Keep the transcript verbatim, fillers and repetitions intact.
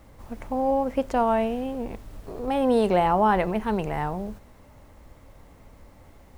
ขอโทษพี่จอยไม่มีอีกแล้วอ่ะเดี๋ยวไม่ทำอีกแล้ว